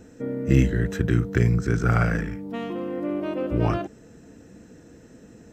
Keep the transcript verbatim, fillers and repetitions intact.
eager to do things as I want